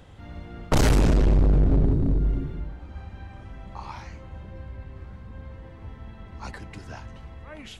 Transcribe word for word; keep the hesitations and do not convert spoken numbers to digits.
I... I could do that. Face